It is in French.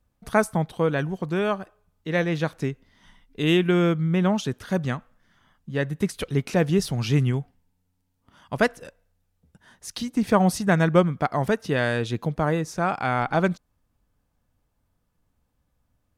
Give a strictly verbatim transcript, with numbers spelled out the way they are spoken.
contraste entre la lourdeur et la légèreté. Et le mélange est très bien. Il y a des textures. Les claviers sont géniaux. En fait, ce qui différencie d'un album... En fait, il y a, j'ai comparé ça à Avenged